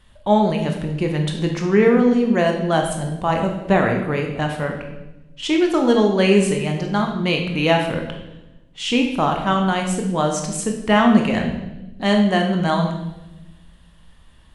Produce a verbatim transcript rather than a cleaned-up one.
only have been given to the drearily read lesson by a very great effort. She was a little lazy and did not make the effort. She thought how nice it was to sit down again, and then the melon